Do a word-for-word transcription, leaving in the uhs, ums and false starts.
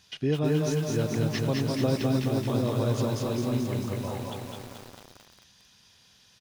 Schwerer ist, sie hat den Spannungsleitungen normalerweise aus Aluminium gebaut.